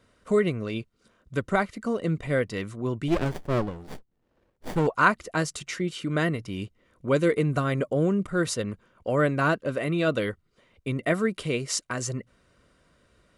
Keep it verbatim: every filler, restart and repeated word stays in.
Accordingly, the practical imperative will be as follows. So act as to treat humanity, whether in thine own person or in that of any other, in every case as an